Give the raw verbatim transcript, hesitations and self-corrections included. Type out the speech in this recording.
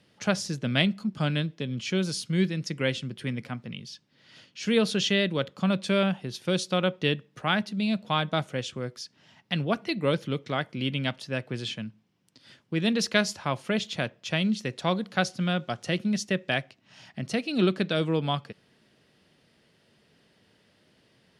Trust is the main component that ensures a smooth integration between the companies. Shri also shared what Conatur, his first startup, did prior to being acquired by Freshworks and what their growth looked like leading up to the acquisition. We then discussed how FreshChat changed their target customer by taking a step back and taking a look at the overall market.